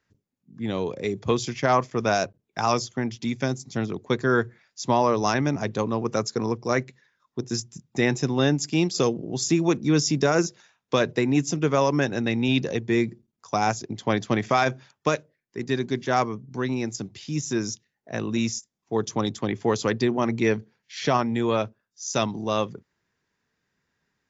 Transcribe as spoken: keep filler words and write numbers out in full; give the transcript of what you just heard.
you know, a poster child for that Alex Grinch defense in terms of quicker, smaller linemen. I don't know what that's going to look like with this D'Anton Lynn scheme. So we'll see what U S C does, but they need some development and they need a big class in twenty twenty-five. But they did a good job of bringing in some pieces at least for twenty twenty-four. So I did want to give Shaun Nua some love